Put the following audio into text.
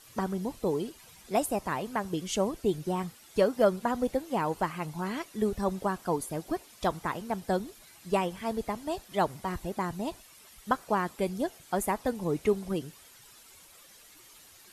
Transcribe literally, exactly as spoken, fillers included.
ba mươi mốt tuổi, lái xe tải mang biển số Tiền Giang, chở gần ba mươi tấn gạo và hàng hóa lưu thông qua cầu Xẻo Quýt trọng tải năm tấn, dài hai mươi tám mét, rộng ba phẩy ba mét, bắc qua kênh Nhất ở xã Tân Hội Trung, huyện